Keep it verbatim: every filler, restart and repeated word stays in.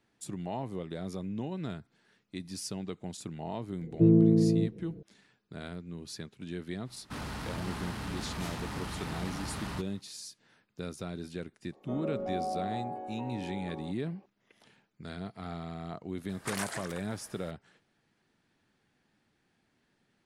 Construmóvel, aliás, a nona edição da Construmóvel, em bom princípio, né, no centro de eventos. É um evento destinado a profissionais e estudantes das áreas de arquitetura, design e engenharia. Né? A, o evento é uma palestra